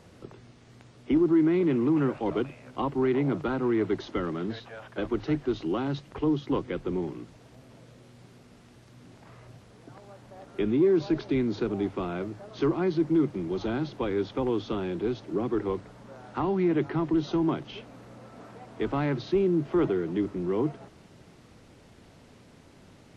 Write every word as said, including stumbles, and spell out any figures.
He would remain in lunar orbit, operating a battery of experiments that would take this last close look at the moon. In the year sixteen seventy-five, Sir Isaac Newton was asked by his fellow scientist, Robert Hooke, how he had accomplished so much. "If I have seen further," Newton wrote,